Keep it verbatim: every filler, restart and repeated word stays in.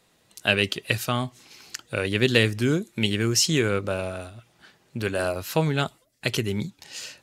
avec F un, euh, il y avait de la F deux, mais il y avait aussi euh, bah, de la Formule un Academy.